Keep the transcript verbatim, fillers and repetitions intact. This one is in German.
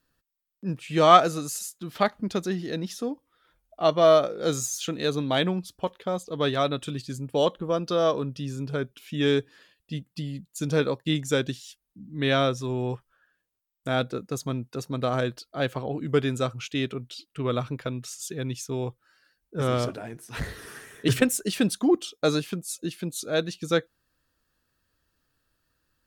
Ja, also es ist Fakten tatsächlich eher nicht so. Aber also es ist schon eher so ein Meinungspodcast. Aber ja, natürlich, die sind wortgewandter und die sind halt viel, die, die sind halt auch gegenseitig mehr so, naja, dass man, dass man da halt einfach auch über den Sachen steht und drüber lachen kann. Das ist eher nicht so. Das ist äh, nicht so deins. ich find's, ich find's gut. Also ich find's, ich find's ehrlich gesagt